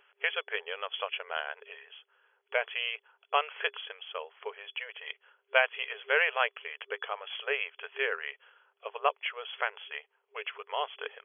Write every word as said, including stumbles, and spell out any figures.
His opinion of such a man is that he unfits himself for his duty, that he is very likely to become a slave to theory, a voluptuous fancy which would master him.